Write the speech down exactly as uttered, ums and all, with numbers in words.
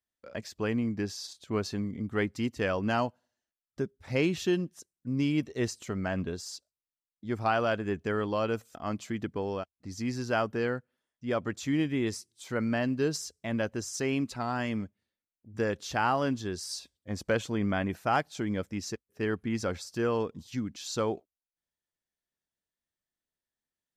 explaining this to us in, in great detail. Now, the patient need is tremendous. You've highlighted it. There are a lot of untreatable diseases out there. The opportunity is tremendous. And at the same time, the challenges, especially in manufacturing of these therapies, are still huge. So